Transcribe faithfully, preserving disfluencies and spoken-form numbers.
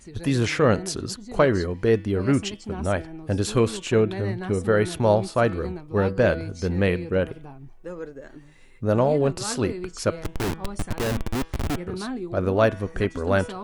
With these assurances, Kwairyō obeyed the Uruchi good night, and his host showed him to a very small side room where a bed had been made ready. Then all went to sleep except the by the light of a paper lantern.